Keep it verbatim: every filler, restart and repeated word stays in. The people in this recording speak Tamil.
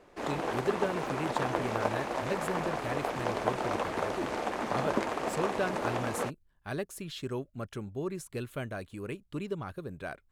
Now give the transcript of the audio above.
எதிர்கால ஃபிடே சாம்பியனான அலெக்சாண்டர் காலிஃப்மேனை தோற்கடித்த பிறகு, அவர் சோல்டான் அல்மாசி, அலெக்ஸி ஷிரோவ் மற்றும் போரிஸ் கெல்ஃபாண்ட் ஆகியோரை துரிதமாக வென்றார்.